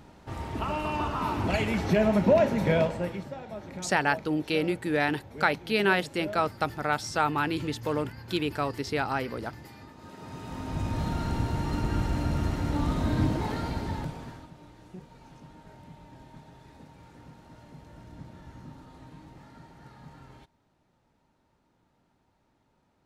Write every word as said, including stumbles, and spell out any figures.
Sälä tunkee nykyään kaikkien aistien kautta rassaamaan ihmispolon kivikautisia aivoja.